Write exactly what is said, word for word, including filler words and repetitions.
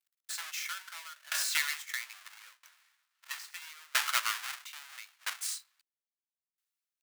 SureColor S-Series training video. This video will cover routine maintenance.